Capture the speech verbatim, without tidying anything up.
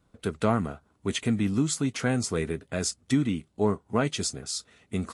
of dharma, which can be loosely translated as duty or righteousness, includes